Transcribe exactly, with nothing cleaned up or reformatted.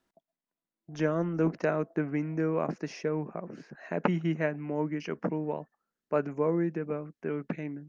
John looked out the window of the show house, happy he had mortgage approval, but worried about the repayment.